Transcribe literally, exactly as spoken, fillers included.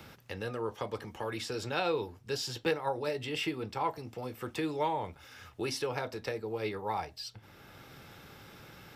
And then the Republican Party says, no, this has been our wedge issue and talking point for too long. We still have to take away your rights.